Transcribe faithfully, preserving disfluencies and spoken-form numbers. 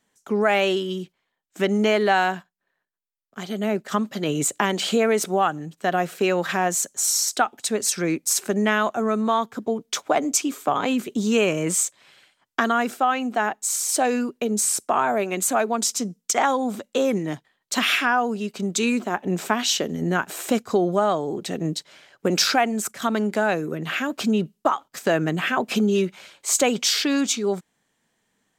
grey, vanilla, I don't know, companies. And here is one that I feel has stuck to its roots for now a remarkable twenty-five years. And I find that so inspiring. And so I wanted to delve in to how you can do that in fashion in that fickle world, and when trends come and go, and how can you buck them, and how can you stay true to your